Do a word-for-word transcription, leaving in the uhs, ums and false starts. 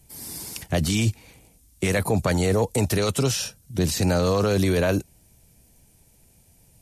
Allí era compañero, entre otros, del senador liberal